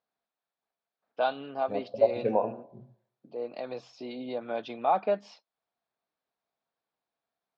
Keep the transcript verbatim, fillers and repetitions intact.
Dann habe ja, ich den, ich den M S C I Emerging Markets.